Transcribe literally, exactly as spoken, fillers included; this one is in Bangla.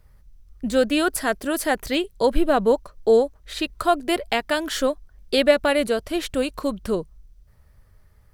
যদিও ছাত্রছাত্রী, অভিভাবক ও শিক্ষকদের একাংশ এ ব্যাপারে যথেষ্টই ক্ষুব্ধ।